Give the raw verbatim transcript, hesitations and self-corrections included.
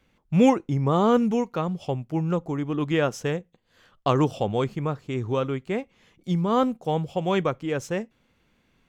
মোৰ ইমানবোৰ কাম সম্পূৰ্ণ কৰিবলগীয়া আছে আৰু সময়সীমা শেষ হোৱালৈকে ইমান কম সময় বাকী আছে।